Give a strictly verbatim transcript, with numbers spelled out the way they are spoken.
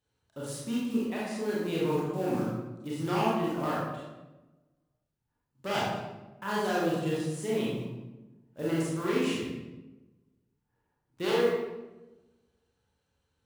of speaking excellently about Homer is not an art, but, as I was just saying, an inspiration. There